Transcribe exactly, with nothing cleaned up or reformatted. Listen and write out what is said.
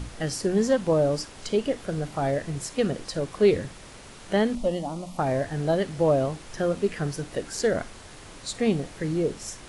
As soon as it boils, take it from the fire and skim it till clear. Then put it on the fire and let it boil till it becomes a thick syrup. Strain it for use.